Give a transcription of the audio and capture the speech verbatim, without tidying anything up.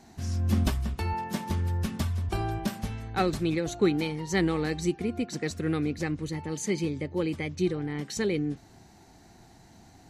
Els millors cuiners, enòlegs i crítics gastronòmics han posat el segell de qualitat Girona Excel·lent.